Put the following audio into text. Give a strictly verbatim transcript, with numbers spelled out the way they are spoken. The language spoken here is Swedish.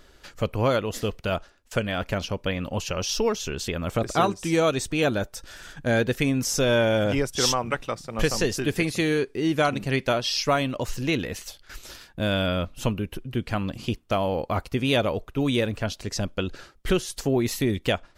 För att då har jag låst upp det för när jag kanske hoppar in och kör sorcerer senare. För att precis. Allt du gör i spelet, eh, det finns... Eh, ges till de andra klasserna precis, samtidigt. Det finns ju, i världen kan du hitta Shrine of Lilith. Uh, som du, du kan hitta och aktivera, och då ger den kanske till exempel plus två i styrka